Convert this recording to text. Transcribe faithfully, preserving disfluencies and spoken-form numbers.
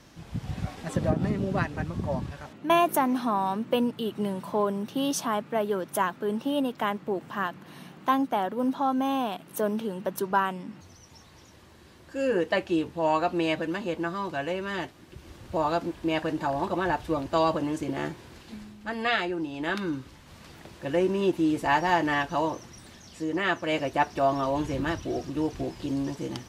อัสดรในหมู่บ้านบ้านมะกอกนะครับแม่จันหอมเป็นอีกหนึ่งคนที่ใช้ประโยชน์จากพื้นที่ในการปลูกผักตั้งแต่รุ่นพ่อแม่จนถึงปัจจุบันคือตะกี้พอกับแม่เพิ่นมาเฮ็ดเนาะเฮาก็เลยมาพอกับแม่เพิ่นเฒ่าเฮาก็มารับช่วงต่อเพิ่นจังซี่นะมันหน้าอยู่นี่นำก็เลยมีที่สาธารณะเขาซื้อหน้าแปลก็จับจองเอาจังซี่มาปลูกอยู่ปลูกกินจังซี่นะ